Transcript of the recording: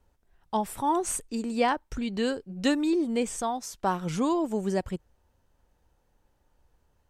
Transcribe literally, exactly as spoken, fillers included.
En France, il y a plus de deux mille naissances par jour. Vous vous apprêtez